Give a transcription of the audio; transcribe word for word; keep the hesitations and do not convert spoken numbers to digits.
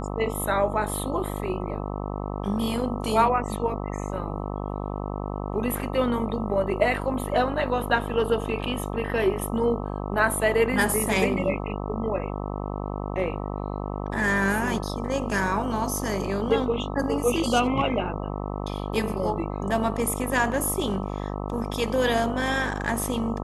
Você salva a sua filha. Meu Deus. Qual a sua opção? Por isso que tem o nome do bonde. É como se, é um negócio da filosofia que explica isso. No, na série eles na dizem série. bem direitinho como é. É. Ai, que legal. Nossa, eu não depois, nunca nem depois assisti. Dá uma olhada. Eu vou bonde. dar uma pesquisada sim. Porque dorama, assim,